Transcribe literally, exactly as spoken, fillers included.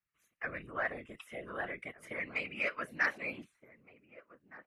And when the letter gets here, the letter gets here, and maybe it was nothing. And maybe it was nothing.